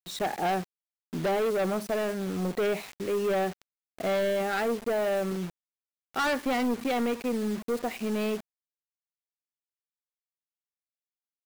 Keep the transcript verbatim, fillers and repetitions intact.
الشقة ده يبقى مثلا متاح ليا. آه عايزة اعرف يعني في اماكن فسح هناك